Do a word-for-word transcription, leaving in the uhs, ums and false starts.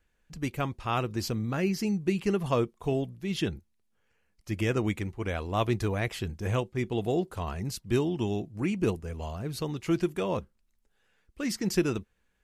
to become part of this amazing beacon of hope called Vision. Together we can put our love into action to help people of all kinds build or rebuild their lives on the truth of God. Please consider the